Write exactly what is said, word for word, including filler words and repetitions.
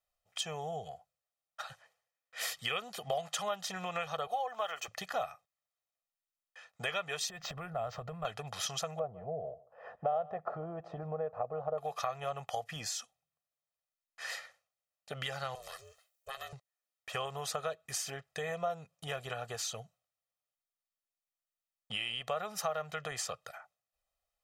없죠. 이런 멍청한 질문을 하라고 얼마를 줍니까? 내가 몇 시에 집을 나서든 말든 무슨 상관이요. 나한테 그 질문에 답을 하라고 강요하는 법이 있어? 미안하구만. 나는 변호사가 있을 때만 이야기를 하겠소. 예의 바른 사람들도 있었다.